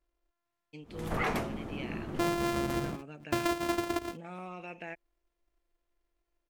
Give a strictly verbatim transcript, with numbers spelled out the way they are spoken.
un milione di euro. No, vabbè. No, vabbè.